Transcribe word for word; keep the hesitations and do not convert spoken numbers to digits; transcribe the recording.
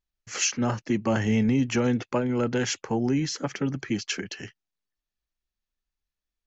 Shnati Bahini joined Bangladesh Police after the peace treaty.